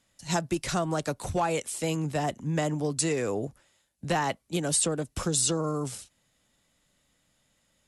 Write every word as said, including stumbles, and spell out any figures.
have become like a quiet thing that men will do that, you know, sort of preserve